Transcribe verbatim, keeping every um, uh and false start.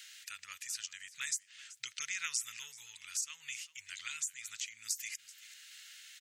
dva tisoč devetnajst doktoriral z nalogo o glasovnih in naglasnih značilnostih